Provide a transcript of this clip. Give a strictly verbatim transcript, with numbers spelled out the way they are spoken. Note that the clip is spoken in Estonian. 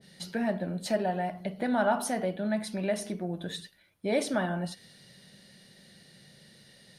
pühendunud sellele, et tema lapsed ei tunneks milleski puudust ja esmajoones